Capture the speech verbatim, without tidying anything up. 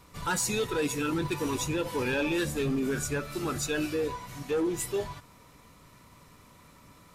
Ha sido tradicionalmente conocida por el alias de Universidad Comercial de Deusto.